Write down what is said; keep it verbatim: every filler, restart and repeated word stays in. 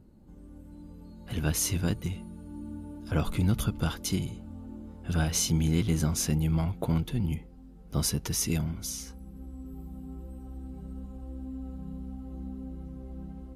Elle va s'évader, alors qu'une autre partie va assimiler les enseignements contenus dans cette séance.